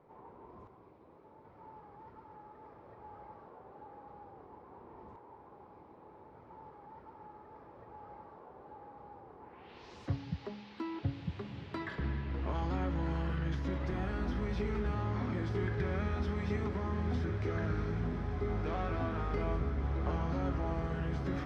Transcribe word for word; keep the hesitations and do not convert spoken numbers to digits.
You know, if you dance with you once again, da da da da. All I want is to